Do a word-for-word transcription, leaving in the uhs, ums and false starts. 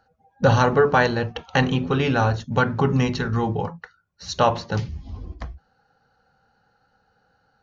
The Harbour Pilot, an equally large but good-natured robot, stops them.